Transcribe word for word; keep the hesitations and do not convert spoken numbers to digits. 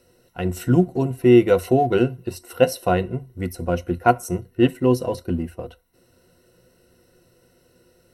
Ein flugunfähiger Vogel ist Fressfeinden, wie zum Beispiel Katzen, hilflos ausgeliefert.